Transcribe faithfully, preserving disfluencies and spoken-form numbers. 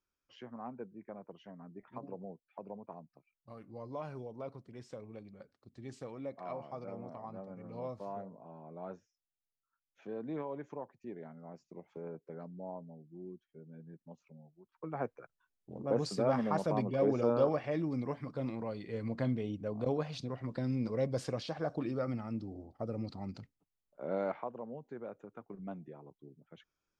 ترشيح من عندك اديك انا ترشيح من عندك، حضرموت، حضرموت عنتر. آه، والله والله كنت لسه اقول لك دلوقتي، كنت لسه اقول لك او اه ده حضرموت من- ده عنتر من اللي هو المطاعم، في. اه لو عايز، في ليه هو ليه فروع كتير يعني، لو عايز تروح في التجمع موجود، في مدينة نصر موجود، في كل حتة. والله بس بص ده بقى من حسب المطاعم الجو، لو الكويسة. جو حلو نروح مكان قريب، آه، مكان بعيد، لو جو وحش نروح مكان قريب. بس رشح لي اكل ايه بقى من عنده حضرموت عنتر. آه، حضرموت يبقى ت- تاكل مندي على طول، ما فيهاش